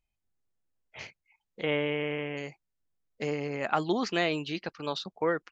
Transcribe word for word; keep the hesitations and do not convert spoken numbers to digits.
É, é, a luz, né, indica para o nosso corpo